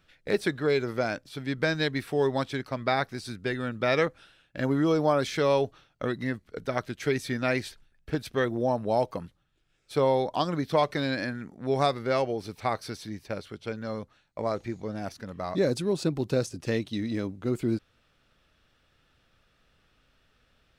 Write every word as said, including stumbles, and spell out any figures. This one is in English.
It's a great event. So if you've been there before, we want you to come back. This is bigger and better. And we really want to show or give Doctor Tracy a nice Pittsburgh warm welcome. So I'm going to be talking, and we'll have available as a toxicity test, which I know a lot of people have been asking about. Yeah, it's a real simple test to take. You, you know, go through